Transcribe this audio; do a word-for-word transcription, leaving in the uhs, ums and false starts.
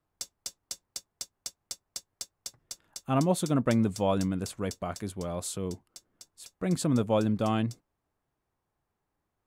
And I'm also going to bring the volume of this right back as well. So let's bring some of the volume down.